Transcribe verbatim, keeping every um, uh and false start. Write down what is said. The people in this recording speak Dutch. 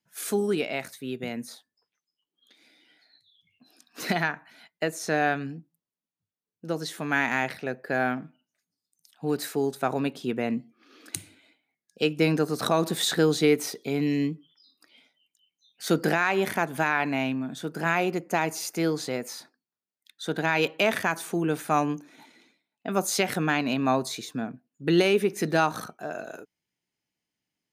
voel je echt wie je bent. Ja, het, um, dat is voor mij eigenlijk uh, hoe het voelt, waarom ik hier ben. Ik denk dat het grote verschil zit in zodra je gaat waarnemen, zodra je de tijd stilzet, zodra je echt gaat voelen van, en wat zeggen mijn emoties me? Beleef ik de dag uh,